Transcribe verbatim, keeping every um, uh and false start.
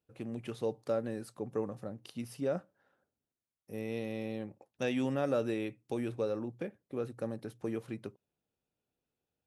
que muchos optan es comprar una franquicia. Eh, hay una, la de Pollos Guadalupe, que básicamente es pollo frito